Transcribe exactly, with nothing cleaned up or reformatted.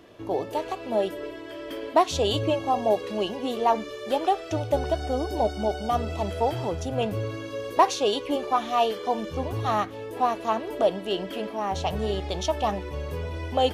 của các khách mời. Bác sĩ chuyên khoa một Nguyễn Duy Long, Giám đốc Trung tâm Cấp cứu một một năm thành phố Hồ Chí Minh. Bác sĩ chuyên khoa hai Hồng Tuấn Hà, khoa khám Bệnh viện Chuyên khoa Sản Nhi tỉnh Sóc Trăng. Mời